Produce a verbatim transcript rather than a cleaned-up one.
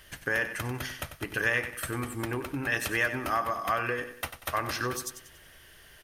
Verspätung beträgt fünf Minuten, es werden aber alle Anschluss